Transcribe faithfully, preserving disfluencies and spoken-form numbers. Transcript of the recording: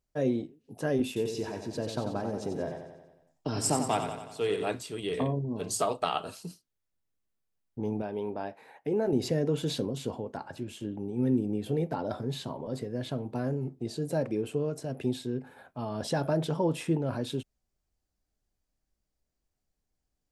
在在学习还是在上班呀？现在？啊，上班了，所以篮球也很哦，少打了。明白明白。哎，那你现在都是什么时候打？就是你因为你你说你打的很少嘛，而且在上班，你是在比如说在平时啊、下班之后去呢，还是